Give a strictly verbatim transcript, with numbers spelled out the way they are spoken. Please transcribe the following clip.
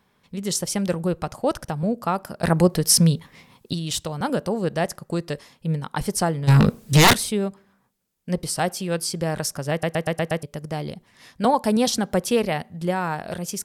Видишь совсем другой подход к тому, как работают СМИ, и что она готова дать какую-то именно официальную версию, написать ее от себя, рассказать и так далее. Но, конечно, потеря для российской